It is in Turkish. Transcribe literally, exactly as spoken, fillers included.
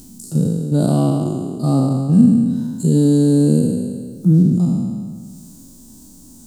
a